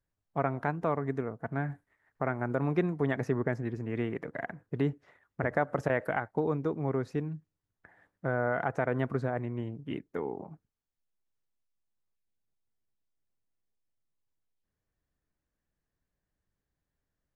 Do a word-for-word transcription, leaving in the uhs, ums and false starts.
orang kantor gitu loh, karena orang kantor mungkin punya kesibukan sendiri-sendiri gitu kan. Jadi mereka percaya ke aku untuk ngurusin uh, acaranya perusahaan ini gitu.